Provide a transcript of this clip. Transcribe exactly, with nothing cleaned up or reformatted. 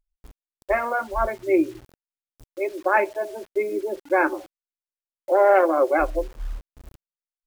Tell them what it means. Invite them to see this drama. All are welcome.